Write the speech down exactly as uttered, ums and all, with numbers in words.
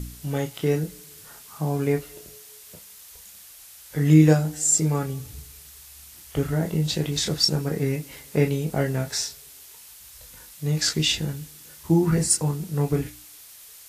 Michael Howlett, Lila Simoni. The right answer is option number A, Annie Arnax. Next question. Who has won Nobel